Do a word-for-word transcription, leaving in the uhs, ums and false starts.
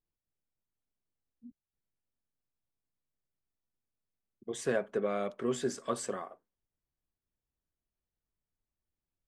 بص، هي بتبقى بروسيس اسرع.